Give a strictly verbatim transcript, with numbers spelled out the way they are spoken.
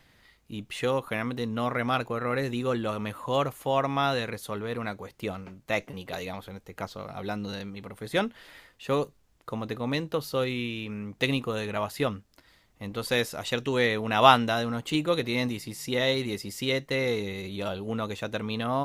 Y yo generalmente no remarco errores, digo la mejor forma de resolver una cuestión técnica, digamos, en este caso, hablando de mi profesión. Yo, como te comento, soy técnico de grabación. Entonces, ayer tuve una banda de unos chicos que tienen dieciséis, diecisiete y alguno que ya terminó.